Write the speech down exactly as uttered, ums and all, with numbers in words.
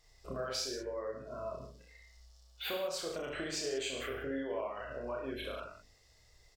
mercy, Lord. Um, fill us with an appreciation for who you are and what you've done.